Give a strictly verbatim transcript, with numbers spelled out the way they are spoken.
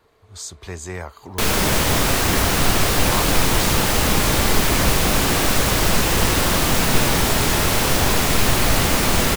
se plaisait à